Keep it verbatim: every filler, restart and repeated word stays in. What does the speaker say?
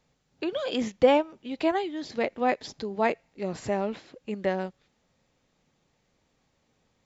you know it's damn you cannot use wet wipes to wipe yourself in the